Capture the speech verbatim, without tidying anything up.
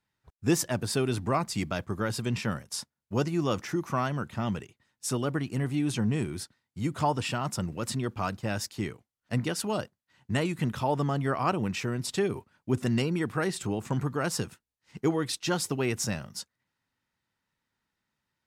This episode is brought to you by Progressive Insurance. Whether you love true crime or comedy, celebrity interviews or news, you call the shots on what's in your podcast queue. And guess what? Now you can call them on your auto insurance too with the Name Your Price tool from Progressive. It works just the way it sounds.